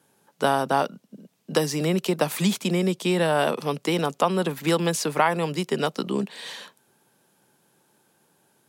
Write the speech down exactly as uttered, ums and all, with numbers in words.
Dat, dat, dat, is in één keer, dat vliegt in één keer uh, van het een naar het ander. Veel mensen vragen om dit en dat te doen.